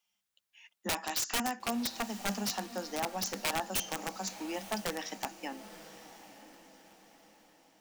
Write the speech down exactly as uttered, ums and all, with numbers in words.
La cascada consta de cuatro saltos de agua separados por rocas cubiertas de vegetación.